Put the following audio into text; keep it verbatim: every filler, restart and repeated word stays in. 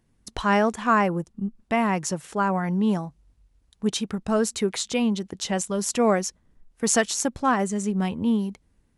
piled high with bags of flour and meal, which he proposed to exchange at the Cheslow stores for such supplies as he might need.